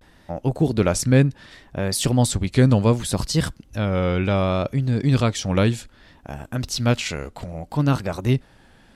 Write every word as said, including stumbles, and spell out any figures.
Au cours de la semaine, euh, sûrement ce week-end, on va vous sortir euh, la, une, une réaction live, euh, un petit match euh, qu'on, qu'on a regardé.